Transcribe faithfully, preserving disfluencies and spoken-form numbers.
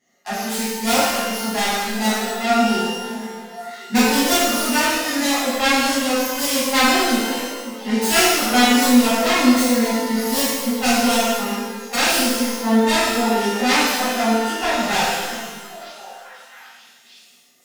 осуществляется государственное управление. Например, государственное управление в сфере экономики включает управление промышленностью, сельским хозяйством, строительством, торговлей, транспортом и так далее.